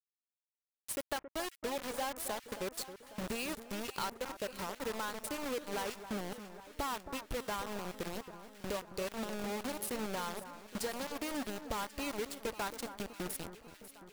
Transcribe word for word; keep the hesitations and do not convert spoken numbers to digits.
ਸਤੰਬਰ ਦੋ ਹਜ਼ਾਰ ਸੱਤ ਵਿੱਚ ਦੇਵ ਦੀ ਆਤਮ ਕਥਾ ਰੋਮਾਂਸਿੰਗ ਵਿਦ ਲਾਈਟ ਨੂੰ ਭਾਰਤੀ ਪ੍ਰਧਾਨ ਮੰਤਰੀ ਡਾਕਟਰ ਮਨਮੋਹਨ ਸਿੰਘ ਨਾਲ ਜਨਮ ਦਿਨ ਦੀ ਪਾਰਟੀ ਵਿੱਚ ਪ੍ਰਕਾਸ਼ਿਤ ਕੀਤੀ ਸੀ।